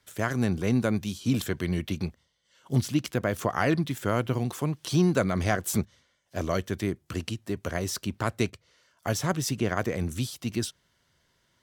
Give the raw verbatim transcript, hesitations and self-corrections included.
fernen Ländern, die Hilfe benötigen. Uns liegt dabei vor allem die Förderung von Kindern am Herzen, erläuterte Brigitte Breisky-Patek, als habe sie gerade ein wichtiges